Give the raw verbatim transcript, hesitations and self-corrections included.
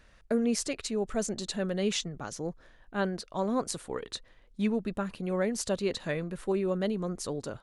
Only stick to your present determination, Basil, and I'll answer for it. You will be back in your own study at home before you are many months older.